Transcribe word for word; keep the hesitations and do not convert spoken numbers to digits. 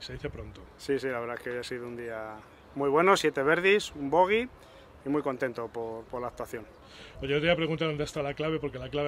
Se dice pronto. Sí, sí, la verdad es que ha sido un día muy bueno, siete birdies, un bogey y muy contento por, por la actuación. Oye, yo te voy a preguntar dónde está la clave, porque la clave